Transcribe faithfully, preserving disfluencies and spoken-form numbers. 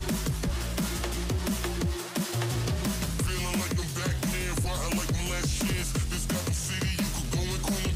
Feeling like I'm back then, frontin' like my last chance. This Gotham City, you could go and call them